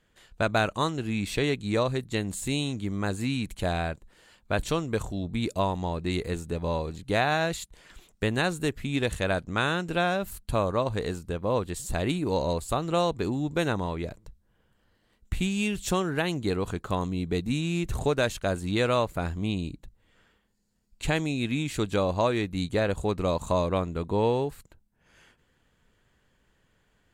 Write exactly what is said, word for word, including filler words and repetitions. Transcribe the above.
و بر آن ریشه گیاه جنسینگ مزید کرد و چون به خوبی آماده ازدواج گشت به نزد پیر خردمند رفت تا راه ازدواج سریع و آسان را به او بنماید. پیر چون رنگ رخ کامی بدید خودش قضیه را فهمید، کمی ریش و جاهای دیگر خود را خاراند و گفت